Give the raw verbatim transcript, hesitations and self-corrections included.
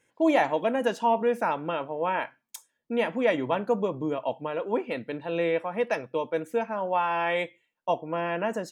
ผู้ใหญ่เขาก็น่าจะชอบด้วยซ้ำอ่ะเพราะว่าเนี่ยผู้ใหญ่อยู่บ้านก็เบื่อๆออกมาแล้วอุ๊ยเห็นเป็นทะเลเขาให้แต่งตัวเป็นเสื้อฮาวายออกมาน่าจะ